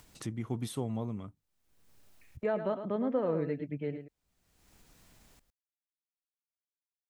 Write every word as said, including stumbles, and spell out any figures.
İşte bir hobisi olmalı mı? Ya ba- bana da öyle gibi geliyor.